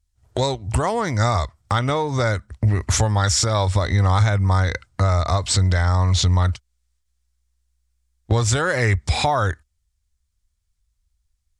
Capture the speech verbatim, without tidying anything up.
Well, growing up, I know that for myself, you know, I had my uh, ups and downs and my. Was there a part